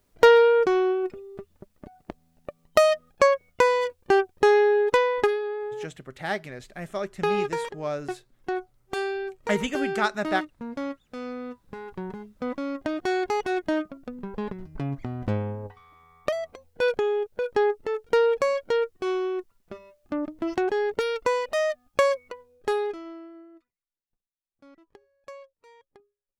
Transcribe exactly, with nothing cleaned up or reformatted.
It's just a protagonist. And I felt like to me this was... I think if we'd gotten that back...